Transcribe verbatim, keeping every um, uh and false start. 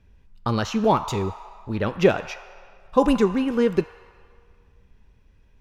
Unless you want to, we don't judge. Hoping to relive the